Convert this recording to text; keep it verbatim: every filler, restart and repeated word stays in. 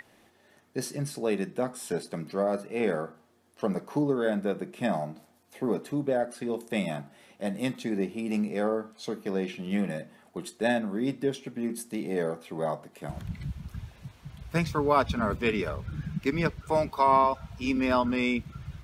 This insulated duct system draws air from the cooler end of the kiln through a tube axial fan and into the heating air circulation unit, which then redistributes the air throughout the kiln. Thanks for watching our video. Give me a phone call, email me,